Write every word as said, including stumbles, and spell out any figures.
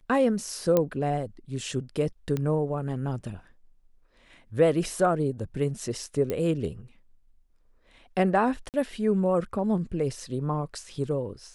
I am so glad you should get to know one another. Very sorry the prince is still ailing." And after a few more commonplace remarks he rose.